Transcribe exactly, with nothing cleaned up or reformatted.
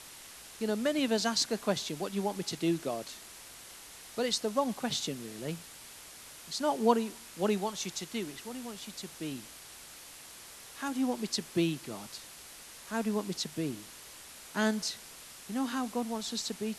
You know, many of us ask a question, what do you want me to do, God? But it's the wrong question, really. It's not what he, what he wants you to do, it's what he wants you to be. How do you want me to be, God? How do you want me to be? And you know how God wants us to be